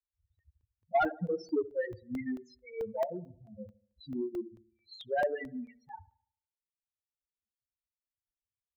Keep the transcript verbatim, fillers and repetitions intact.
White coasters use a water tunnel to swell in the attack.